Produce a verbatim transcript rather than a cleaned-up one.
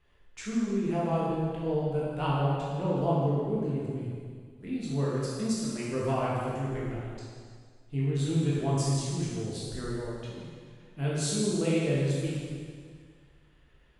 Truly have I been told that thou art no longer worthy of me." These words instantly revived the drooping knight. He resumed at once his usual superiority, and soon laid at his feet.